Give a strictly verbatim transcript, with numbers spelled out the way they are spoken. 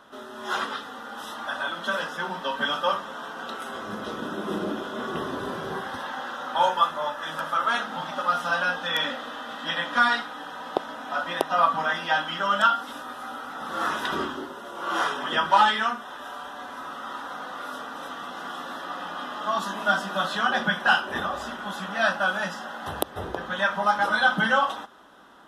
En la lucha del segundo pelotón, Bowman con Christopher Bell. Un poquito más adelante viene Kai. También estaba por ahí Almirola, William Byron. Todos en una situación expectante, ¿no? Sin posibilidades tal vez de pelear por la carrera, pero